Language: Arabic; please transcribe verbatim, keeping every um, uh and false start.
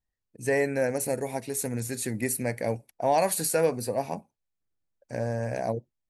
زي ان مثلا روحك لسه ما نزلتش في جسمك، او او ما اعرفش السبب بصراحه. آه، او